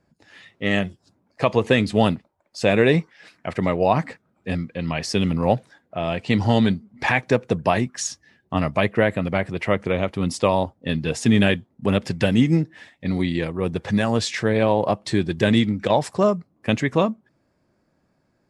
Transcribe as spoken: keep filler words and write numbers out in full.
And a couple of things. One, Saturday after my walk and, and my cinnamon roll, uh, I came home and packed up the bikes on a bike rack on the back of the truck that I have to install. And uh, Cindy and I went up to Dunedin, and we uh, rode the Pinellas Trail up to the Dunedin Golf Club, Country Club.